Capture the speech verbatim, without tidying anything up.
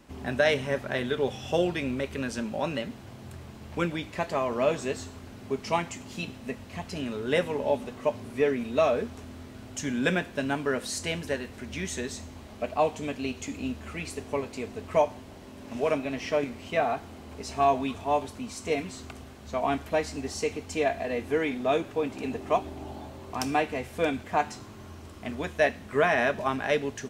and they have a little holding mechanism on them. When we cut our roses, we're trying to keep the cutting level of the crop very low to limit the number of stems that it produces, but ultimately to increase the quality of the crop. And what I'm going to show you here is how we harvest these stems. So I'm placing the secateurs at a very low point in the crop. I make a firm cut, and with that grab I'm able to